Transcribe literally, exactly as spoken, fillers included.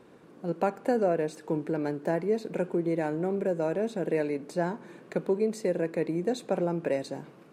El Pacte d'Hores Complementàries recollirà el nombre d'hores a realitzar que puguin ser requerides per l'empresa.